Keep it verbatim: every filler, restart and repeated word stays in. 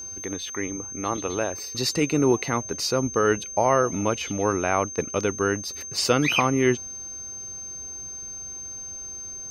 Gonna scream nonetheless. Just take into account that some birds are much more loud than other birds. Sun conures